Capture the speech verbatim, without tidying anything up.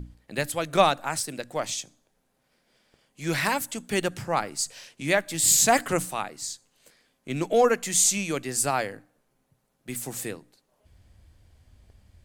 And that's why God asked him the question. You have to pay the price. You have to sacrifice in order to see your desire be fulfilled.